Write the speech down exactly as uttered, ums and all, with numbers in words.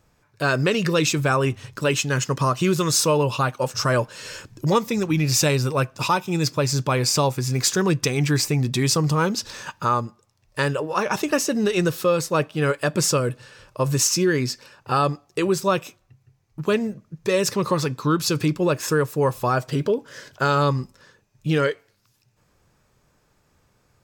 Uh, many Glacier Valley, Glacier National Park. He was on a solo hike off trail. One thing that we need to say is that like hiking in this places by yourself is an extremely dangerous thing to do sometimes. Um, and I, I think I said in the, in the first like, you know, episode of this series, um, it was like when bears come across like groups of people, like three or four or five people, um, you know,